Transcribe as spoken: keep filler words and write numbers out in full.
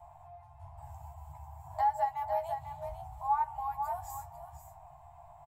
Does anybody want more juice?